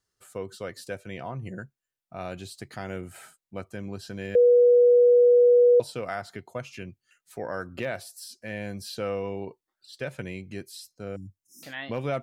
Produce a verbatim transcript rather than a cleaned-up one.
folks like Stephanie on here, uh, just to kind of let them listen in. Also ask a question for our guests. And so Stephanie gets the Can I, lovely opportunity